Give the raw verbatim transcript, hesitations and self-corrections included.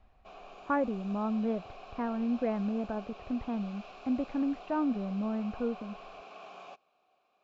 Hardy and long-lived, towering grandly above its companions, and becoming stronger and more imposing.